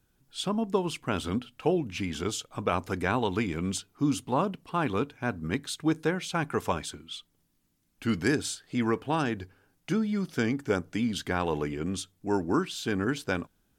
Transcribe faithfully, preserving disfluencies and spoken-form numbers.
Some of those present told Jesus about the Galileans whose blood Pilate had mixed with their sacrifices. To this he replied, "Do you think that these Galileans were worse sinners than